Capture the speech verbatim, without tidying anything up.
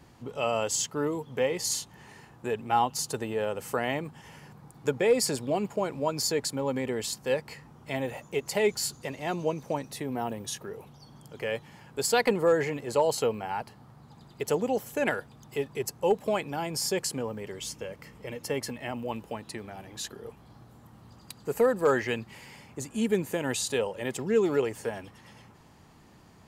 uh, screw base that mounts to the, uh, the frame. The base is one point one six millimeters thick, and it, it takes an M one point two mounting screw, okay? The second version is also matte. It's a little thinner. It, it's zero point nine six millimeters thick, and it takes an M one point two mounting screw. The third version is even thinner still, and it's really, really thin.